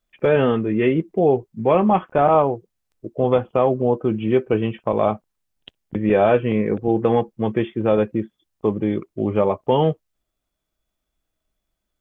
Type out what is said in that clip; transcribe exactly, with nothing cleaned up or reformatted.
esperando. E aí, pô, bora marcar ou ou conversar algum outro dia pra gente falar de viagem. Eu vou dar uma, uma pesquisada aqui sobre o Jalapão.